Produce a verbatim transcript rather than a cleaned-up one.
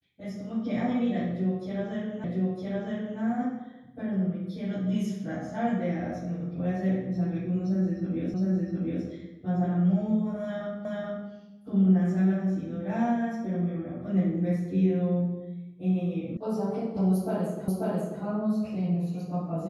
Es como que, ay, mira, yo quiero hacer una, yo quiero hacer nada, pero no me quiero disfrazar de hada, sino lo que voy a hacer es usar algunos accesorios, unos accesorios más a la moda, como unas alas así doradas, pero me voy a poner un vestido, eh, O sea que todos parezca- todos parezcamos que nuestros papás